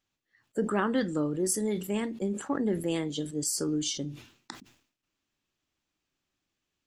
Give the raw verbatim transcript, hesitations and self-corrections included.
The grounded load is an important advantage of this solution.